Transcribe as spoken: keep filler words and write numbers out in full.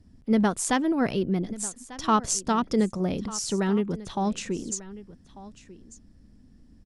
In about seven or eight minutes, Top stopped in a glade surrounded with tall trees.